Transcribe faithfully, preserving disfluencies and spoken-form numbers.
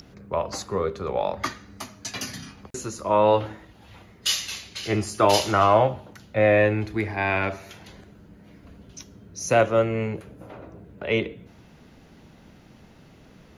well, screw it to the wall. This is all installed now, and we have seven, eight,